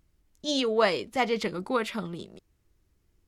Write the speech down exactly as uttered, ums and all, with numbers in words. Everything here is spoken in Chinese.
意味在这整个过程里面。